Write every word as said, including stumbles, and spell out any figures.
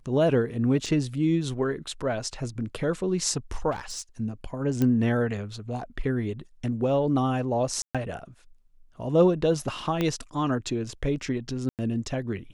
The letter in which his views were expressed has been carefully suppressed in the partisan narratives of that period and well nigh lost sight of, although it does the highest honor to his patriotism and integrity.